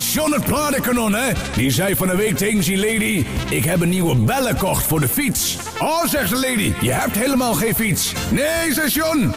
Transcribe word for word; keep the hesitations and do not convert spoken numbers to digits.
John het Platenkanon, hè? Die zei van de week tegen zijn lady... Ik heb een nieuwe bellen gekocht voor de fiets. Oh, zegt de lady, je hebt helemaal geen fiets. Nee, zegt John,